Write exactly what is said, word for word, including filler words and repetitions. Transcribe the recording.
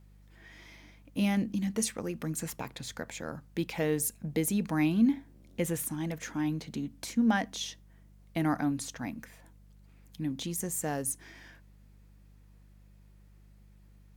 And, you know, this really brings us back to Scripture, because busy brain is a sign of trying to do too much in our own strength. You know, Jesus says,